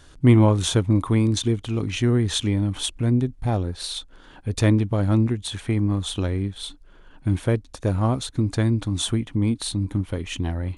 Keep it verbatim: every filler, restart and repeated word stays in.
Meanwhile, the seven queens lived luxuriously in a splendid palace, attended by hundreds of female slaves, and fed to their heart's content on sweetmeats and confectionery.